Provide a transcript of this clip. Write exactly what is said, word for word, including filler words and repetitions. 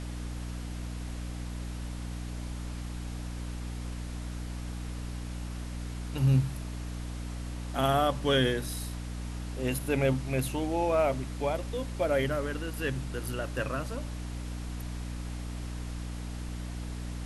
Ujú. Ah, pues, este, me, me subo a mi cuarto para ir a ver desde, desde la terraza.